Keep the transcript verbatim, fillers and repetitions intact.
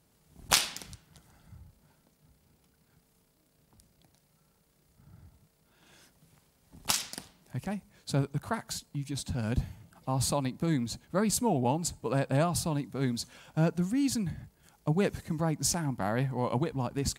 Okay, so the cracks you just heard are sonic booms. Very small ones, but they, they are sonic booms. Uh, the reason a whip can break the sound barrier, or a whip like this